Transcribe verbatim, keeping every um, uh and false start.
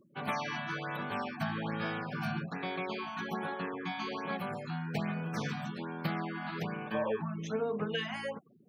Trouble